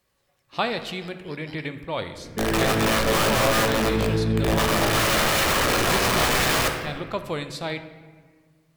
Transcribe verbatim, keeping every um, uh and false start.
High achievement-oriented employees can be seen for organizations in the market. This can look up for insight